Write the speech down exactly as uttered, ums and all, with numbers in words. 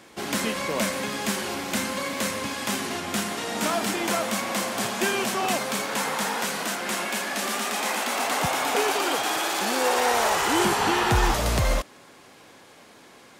シットへ。さあ、シュート。